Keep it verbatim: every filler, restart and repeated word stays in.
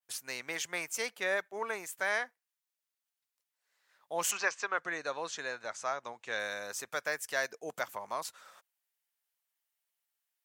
Mais je maintiens que pour l'instant, on sous-estime un peu les Devils chez l'adversaire, donc euh, c'est peut-être ce qui aide aux performances.